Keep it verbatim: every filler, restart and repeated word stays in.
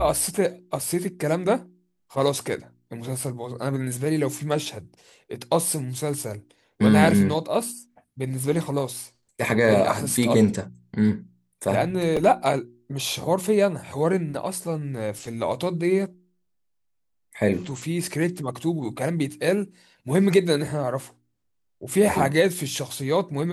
قصيت قصيت الكلام ده، خلاص كده المسلسل باظ. انا بالنسبه لي لو في مشهد اتقص من المسلسل وانا عارف ان هو امم اتقص، بالنسبه لي خلاص دي كل حاجة الاحداث فيك اتقطع. انت. امم فاهم. لان لا، مش حوار فيا انا، حوار ان اصلا في اللقطات ديت حلو. وفي سكريبت مكتوب وكلام بيتقال مهم جدا ان احنا نعرفه، وفي حاجات في الشخصيات مهمه